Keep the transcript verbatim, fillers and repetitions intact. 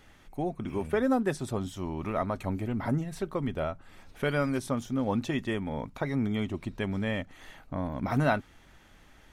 고 그리고 음. 페르난데스 선수를 아마 경계를 많이 했을 겁니다. 페르난데스 선수는 원체 이제 뭐 타격 능력이 좋기 때문에 어, 많은 안